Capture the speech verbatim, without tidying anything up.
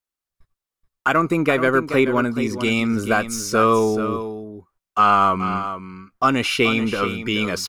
I don't think I've don't ever think played I've one, ever of played one of these games that's so um, um unashamed, unashamed of being a